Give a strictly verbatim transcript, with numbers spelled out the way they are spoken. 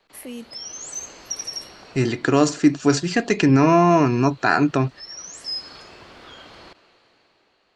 Fit. El CrossFit, pues fíjate que no, no tanto.